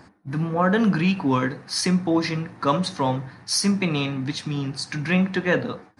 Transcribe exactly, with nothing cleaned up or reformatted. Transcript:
The modern Greek word "symposium" comes from "sympinein", which means "to drink together".